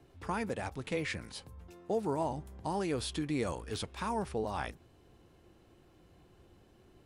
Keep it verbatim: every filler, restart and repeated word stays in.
Private applications. Overall, Olio Studio is a powerful I